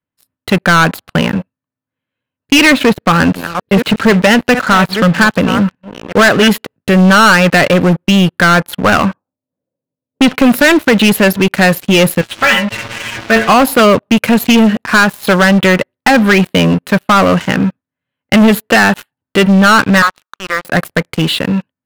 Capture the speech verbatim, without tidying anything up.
to God's plan. Peter's response is to prevent the cross from happening, or at least deny that it would be God's will. He's concerned for Jesus because he is his friend, but also because he has surrendered everything to follow him, and his death did not match Peter's expectation.